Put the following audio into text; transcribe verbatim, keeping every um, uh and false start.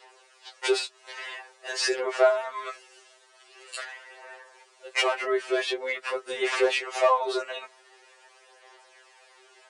just instead of um, trying to refresh it, we put the reflection files and then